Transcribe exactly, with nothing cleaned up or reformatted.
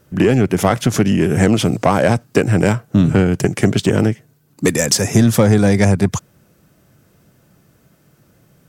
bliver han jo de facto, fordi Hamilton bare er den, han er. Mm. Øh, den kæmpe stjerne, ikke? Men det er altså held for heller ikke at have det